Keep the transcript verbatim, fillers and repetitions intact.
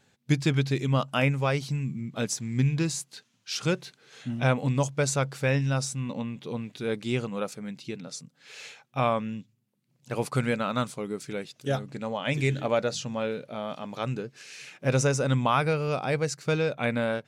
bitte, bitte immer einweichen als Mindestschritt mhm. ähm, und noch besser quellen lassen und, und äh, gären oder fermentieren lassen. Ähm, Darauf können wir in einer anderen Folge vielleicht ja. äh, genauer eingehen, aber das schon mal äh, am Rande. Äh, das heißt, eine magere Eiweißquelle, eine